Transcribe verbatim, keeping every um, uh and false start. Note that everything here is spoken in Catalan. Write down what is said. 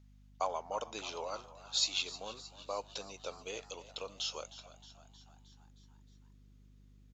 A la mort de Joan, Sigismund va obtenir també el tron suec.